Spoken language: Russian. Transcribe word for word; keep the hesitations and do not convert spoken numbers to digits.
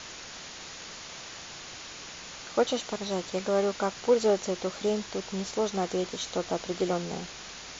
хочешь поржать я говорю как пользоваться эту хрень тут не сложно ответить что то определенное